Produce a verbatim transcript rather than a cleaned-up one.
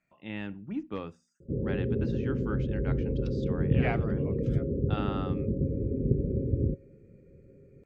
and we've both read it, but this is your first introduction to this story. Yeah, I've read the book. Yeah. Um,